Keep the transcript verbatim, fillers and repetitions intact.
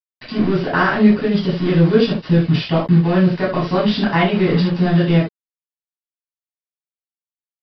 Die U S A angekündigt, dass sie ihre Wirtschaftshilfen stoppen wollen. Es gab auch sonst schon einige internationale Reaktionen.